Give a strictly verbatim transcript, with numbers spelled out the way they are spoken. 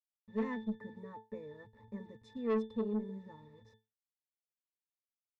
That he could not bear, and the tears came in his eyes.